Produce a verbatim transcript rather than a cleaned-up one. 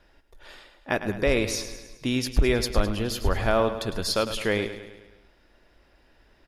At the base, these pleosponges were held to the substrate